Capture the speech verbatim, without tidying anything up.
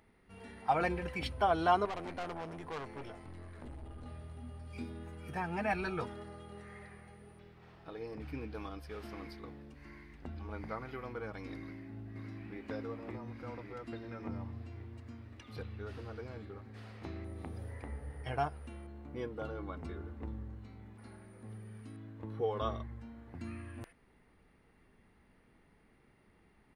അവൾ എൻ്റെ അടുത്ത് ഇഷ്ടമല്ല എന്ന് പറഞ്ഞിട്ടാണ് പോകുന്നെങ്കിൽ കുഴപ്പമില്ല. ഇതങ്ങനെ അല്ലല്ലോ. അല്ലെങ്കിൽ എനിക്ക് നിന്റെ മാനസികാവസ്ഥ മനസ്സിലാവും. നമ്മൾ എന്താണെങ്കിലും ഇവിടം വരെ ഇറങ്ങിയത്. വീട്ടുകാർ പറഞ്ഞാൽ നമുക്ക് അവിടെ പോയാൽ പെണ്ണിനെ ഒന്ന് കാണാം. ചിലപ്പോൾ ഇതൊക്കെ നല്ലതായിരിക്കും. എടാ നീ എന്താണ് മനസ്സിലായത്? പോടാ.